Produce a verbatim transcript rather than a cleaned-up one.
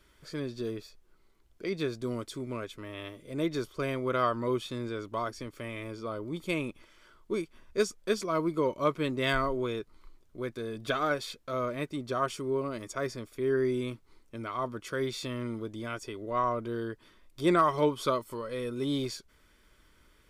boxing is just, they just doing too much, man. And they just playing with our emotions as boxing fans. Like, we can't, we, it's it's like we go up and down with, with the Josh, uh, Anthony Joshua and Tyson Fury and the arbitration with Deontay Wilder, getting our hopes up for at least,